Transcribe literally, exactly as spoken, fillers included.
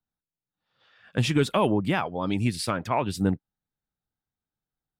And she goes, oh, well, yeah. Well, I mean, he's a Scientologist. And then